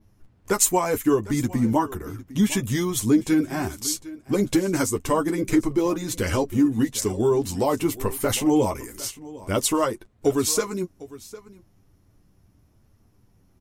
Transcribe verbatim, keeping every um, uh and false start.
That's why if you're a B two B marketer, you should use LinkedIn Ads. LinkedIn has the targeting capabilities to help you reach the world's largest professional audience. That's right. Over seventy...